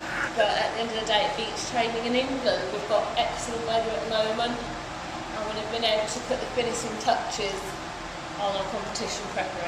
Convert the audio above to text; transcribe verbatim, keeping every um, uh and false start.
But at the end of the day, it beats training in England. We've got excellent weather at the moment, and we've been able to put the finishing touches on our competition preparation.